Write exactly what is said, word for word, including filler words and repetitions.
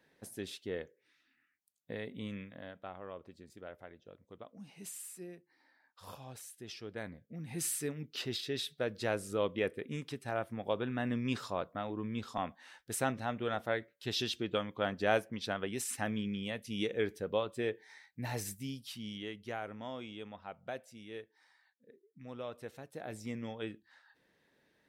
هستش که این به هر رابطه جنسی برای فرد ایجاد میکنه و اون حس خواسته شدنه، اون حس، اون کشش و جذابیت، این که طرف مقابل منو میخواد، من او رو میخوام، به سمت هم دو نفر کشش پیدا میکنن، جذب میشن و یه صمیمیتی، یه ارتباط نزدیکی، یه گرمایی، یه محبتی، یه ملاطفت از یه نوع